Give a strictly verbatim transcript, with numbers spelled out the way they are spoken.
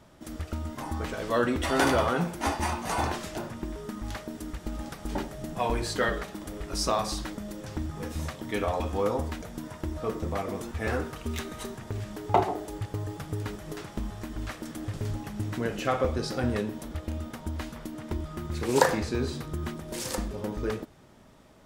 which I've already turned on. Always start a sauce with good olive oil. Coat the bottom of the pan. I'm going to chop up this onion to little pieces, hopefully